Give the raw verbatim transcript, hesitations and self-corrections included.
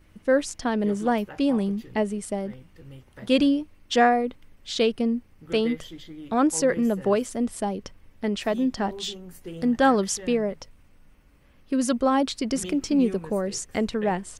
first time in his life feeling, as he said, giddy, jarred, shaken, faint, uncertain of voice and sight, and tread and touch, and dull of spirit. He was obliged to discontinue the course and to rest.